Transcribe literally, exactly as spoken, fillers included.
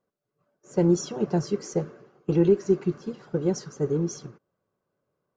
Sa mission est un succès et le l'exécutif revient sur sa démission.